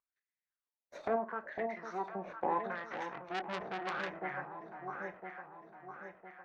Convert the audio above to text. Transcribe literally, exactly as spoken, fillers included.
Simple kritisierten Sport,